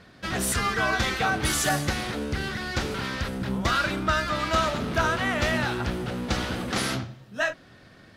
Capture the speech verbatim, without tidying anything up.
Nessuno li capisce, ma rimangono lontane. Le